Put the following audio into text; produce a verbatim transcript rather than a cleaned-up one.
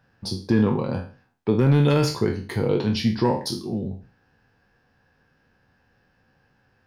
to dinnerware, but then an earthquake occurred and she dropped it all.